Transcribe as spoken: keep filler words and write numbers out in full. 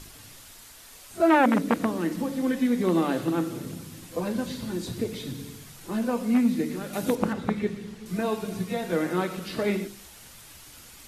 So, Mister Fiennes, what do you want to do with your life? And I'm, well, I love science fiction. I love music. I, I thought perhaps we could meld them together and I could train